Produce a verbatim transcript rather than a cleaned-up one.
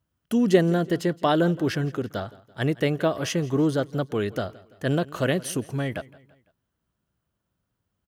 तूं जेन्ना तेंचें पालन पोशण करता, आनी तेंकां अशें ग्रो जातना पळयता, तेन्ना खरेंच सूख मेळटा.